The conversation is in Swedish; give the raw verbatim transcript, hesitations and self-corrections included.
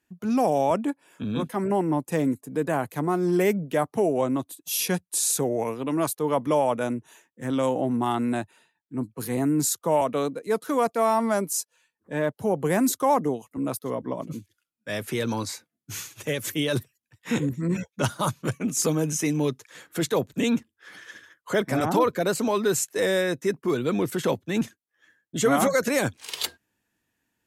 blad. Mm. Då kan någon ha tänkt, det där kan man lägga på något köttsår, de där stora bladen, eller om man någon brännskador. Jag tror att det har använts eh, på brännskador, de där stora bladen. Det är fel, Måns. Det är fel. Mm-hmm. Det har använts som medicin mot förstoppning. Själv kan ja. jag torka det som åldes eh, till ett pulver mot förstoppning. Nu kör vi ja. fråga tre.